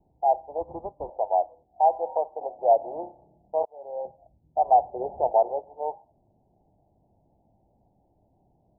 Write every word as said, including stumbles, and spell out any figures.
مسیر کدوم شمال؟ حد فاصله جدید تا برس و مسیر شمال رو جنوب